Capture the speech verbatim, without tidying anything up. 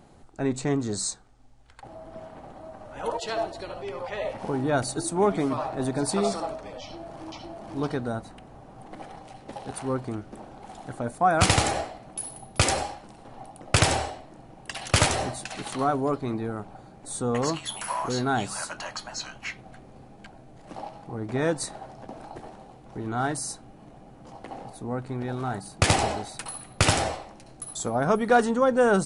any changes. I hope Chapman's gonna be okay. Oh yes, it's working, as you can see. Look at that. It's working. If I fire, it's it's right working there. So very nice. Very good. Very nice. It's working real nice. Look at this. So I hope you guys enjoyed this.